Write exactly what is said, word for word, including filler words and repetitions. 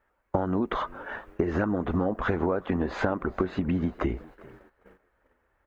En outre, les amendements prévoient une simple possibilité.